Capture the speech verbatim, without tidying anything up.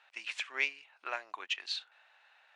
The three languages.